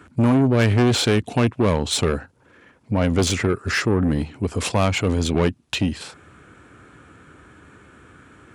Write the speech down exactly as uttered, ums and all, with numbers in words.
"Know you by hearsay quite well, sir," my visitor assured me with a flash of his white teeth.